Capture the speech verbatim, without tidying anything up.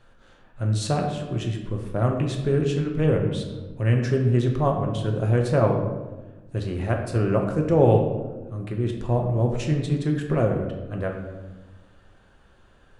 and such was his profoundly spiritual appearance on entering his apartments at the hotel, that he had to lock the door and give his partner opportunity to explode and have